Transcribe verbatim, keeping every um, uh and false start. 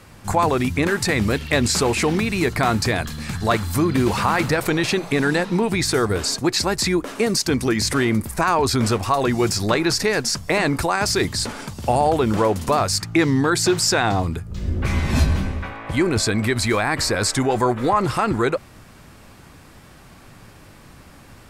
Quality entertainment and social media content, like Vudu high-definition internet movie service, which lets you instantly stream thousands of Hollywood's latest hits and classics, all in robust, immersive sound. Unison gives you access to over one hundred